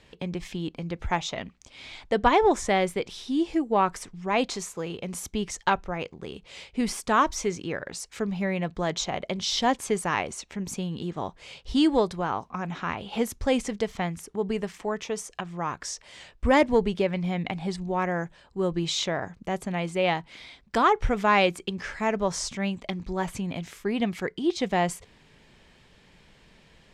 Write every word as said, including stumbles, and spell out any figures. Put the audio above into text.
and defeat and depression. The Bible says that he who walks righteously and speaks uprightly, who stops his ears from hearing of bloodshed and shuts his eyes from seeing evil, he will dwell on high. His place of defense will be the fortress of rocks. Bread will be given him and his water will be sure. That's in Isaiah. God provides incredible strength and blessing and freedom for each of us